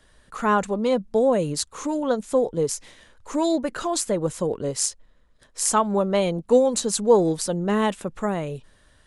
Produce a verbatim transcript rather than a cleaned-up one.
The crowd were mere boys, cruel and thoughtless, cruel because they were thoughtless. Some were men, gaunt as wolves and mad for prey.